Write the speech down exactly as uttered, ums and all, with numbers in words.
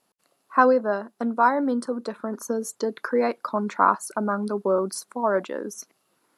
However, environmental differences did create contrasts among the world's foragers.